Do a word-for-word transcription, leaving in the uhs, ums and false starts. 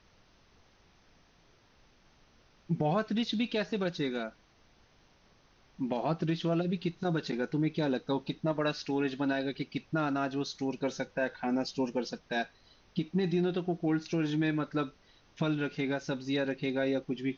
बहुत रिच भी कैसे बचेगा? बहुत रिच वाला भी कितना बचेगा? तुम्हें क्या लगता है वो कितना बड़ा स्टोरेज बनाएगा कि कितना अनाज वो स्टोर कर सकता है, खाना स्टोर कर सकता है? कितने दिनों तक वो कोल्ड स्टोरेज में मतलब फल रखेगा, सब्जियां रखेगा या कुछ भी